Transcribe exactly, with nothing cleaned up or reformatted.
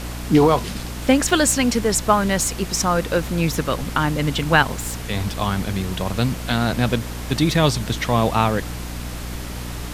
You're welcome. Thanks for listening to this bonus episode of Newsable. I'm Imogen Wells. And I'm Emil Donovan. Uh, now, the, the details of this trial are